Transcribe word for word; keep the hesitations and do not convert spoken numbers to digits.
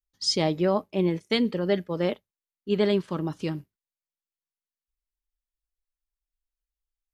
se halló en el centro del poder y de la información.